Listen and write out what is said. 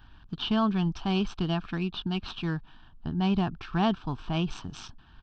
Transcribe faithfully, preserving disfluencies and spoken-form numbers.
The children tasted after each mixture, but made up dreadful faces.